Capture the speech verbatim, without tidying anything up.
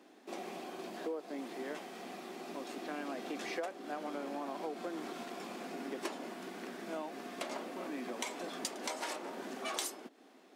store things here. Most of the time I keep shut, and that one I want to open. Get this one. No, one of these open. This one.